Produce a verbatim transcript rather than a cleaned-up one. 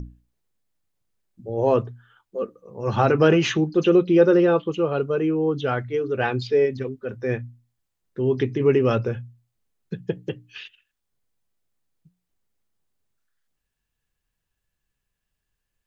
बहुत। और, और हर बारी शूट तो चलो किया था, लेकिन आप सोचो हर बारी वो जाके उस रैंप से जंप करते हैं, तो वो कितनी बड़ी बात है।